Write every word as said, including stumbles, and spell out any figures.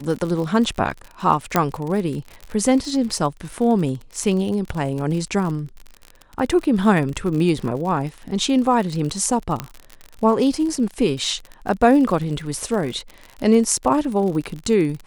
that the little hunchback, half drunk already, presented himself before me, singing and playing on his drum. I took him home to amuse my wife, and she invited him to supper. While eating some fish, a bone got into his throat, and in spite of all we could do,